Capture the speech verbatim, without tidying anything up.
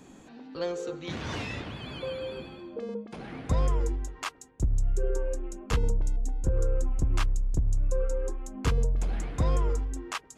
Lança o beat.